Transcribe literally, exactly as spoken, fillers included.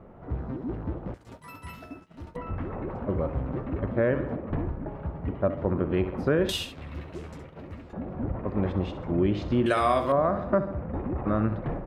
Oh Gott. Okay. Die Plattform bewegt sich. Hoffentlich nicht durch die Lava, sondern